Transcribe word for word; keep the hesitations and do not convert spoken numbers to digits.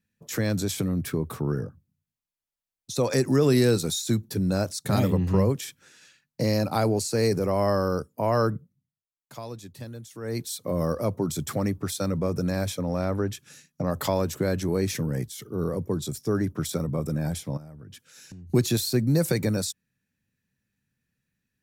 transition them to a career. So it really is a soup to nuts kind right. of approach. Mm-hmm. And I will say that our our college attendance rates are upwards of twenty percent above the national average, and our college graduation rates are upwards of thirty percent above the national average, mm-hmm. which is significant.